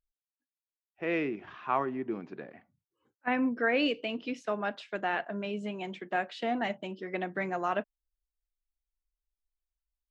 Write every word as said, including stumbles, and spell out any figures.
Hey, how are you doing today? I'm great. Thank you so much for that amazing introduction. I think you're going to bring a lot of